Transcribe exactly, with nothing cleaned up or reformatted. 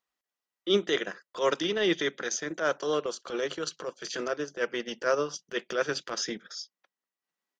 Integra, coordina y representa a todos los colegios profesionales de habilitados de clases pasivas.